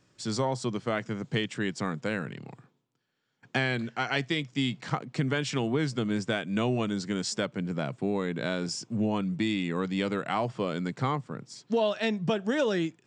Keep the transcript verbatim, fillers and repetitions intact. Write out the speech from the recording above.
is also the fact that the Patriots aren't there anymore. And I, I think the co- conventional wisdom is that no one is going to step into that void as one B or the other alpha in the conference. Well, and but really